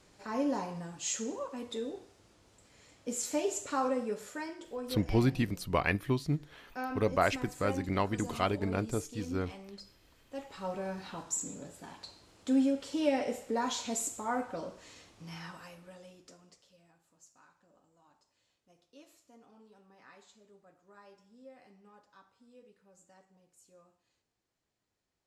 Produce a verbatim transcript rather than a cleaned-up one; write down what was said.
Eyeliner. Sure, I do. Is face powder your friend or your zum Positiven zu beeinflussen oder um, beispielsweise genau wie du gerade genannt hast, diese that powder helps me with that. Do you care if blush has sparkle? No, I really don't care for sparkle a lot. Like if, then only on my eyeshadow, but right here and not up here, because that makes your